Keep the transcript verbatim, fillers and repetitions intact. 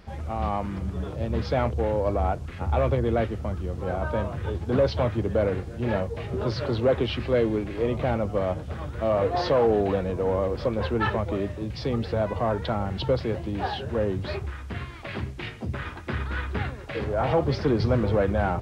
Um, and they sample a lot. I don't think they like it funky over there. I think the less funky, the better, you know, because records you play with any kind of uh, uh, soul in it or something that's really funky, it, it seems to have a harder time, especially at these raves. I hope it's to its limits right now.